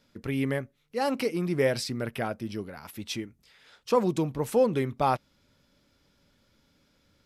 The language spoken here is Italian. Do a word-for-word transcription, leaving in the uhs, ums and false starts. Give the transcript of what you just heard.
prime e anche in diversi mercati geografici. Ciò ha avuto un profondo impatto